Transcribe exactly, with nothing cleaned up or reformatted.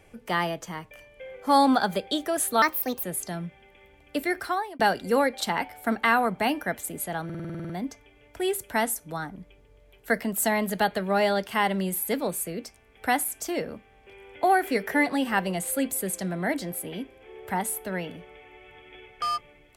GaiaTech, home of the EcoSlot Sleep System. If you're calling about your check from our bankruptcy settlement, please press one. For concerns about the Royal Academy's civil suit, press two. Or if you're currently having a sleep system emergency, press three.